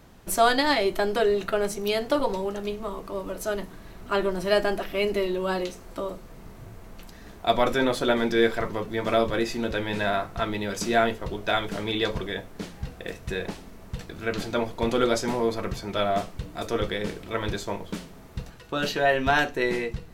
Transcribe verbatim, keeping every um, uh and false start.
Persona y tanto el conocimiento como uno mismo como persona, al conocer a tanta gente, lugares, todo. Aparte no solamente de dejar bien parado París, sino también a, a mi universidad, a mi facultad, a mi familia, porque este, representamos, con todo lo que hacemos vamos a representar a, a todo lo que realmente somos. Puedo llevar el mate,